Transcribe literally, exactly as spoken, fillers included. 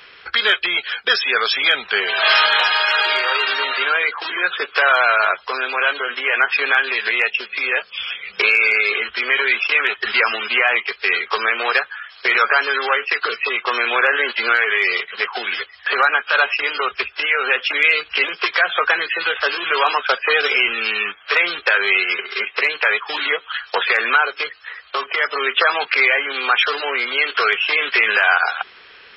Pinetti decía lo siguiente. Sí, hoy el veintinueve de julio se está conmemorando el Día Nacional del V I H SIDA. Eh, el primero de diciembre es el Día Mundial que se conmemora, pero acá en Uruguay se, se conmemora el veintinueve de, de julio. Se van a estar haciendo testeos de H I V, que en este caso acá en el Centro de Salud lo vamos a hacer el treinta de julio, o sea el martes, porque aprovechamos que hay un mayor movimiento de gente en la